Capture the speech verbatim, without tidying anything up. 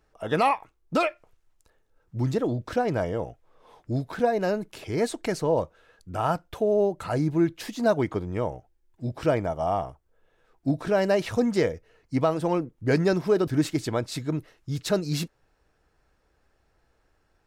알겠나? 네! 문제는 우크라이나예요. 우크라이나는 계속해서 나토 가입을 추진하고 있거든요. 우크라이나가. 우크라이나의 현재, 이 방송을 몇 년 후에도 들으시겠지만 지금 이천이십